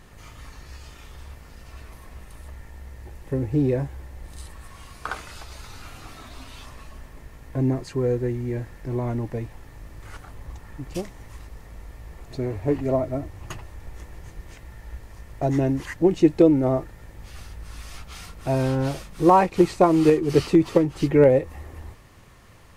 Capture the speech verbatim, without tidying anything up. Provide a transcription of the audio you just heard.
from here, and that's where the uh, the line will be. Okay, so I hope you like that. And then once you've done that, uh, lightly sand it with a two twenty grit,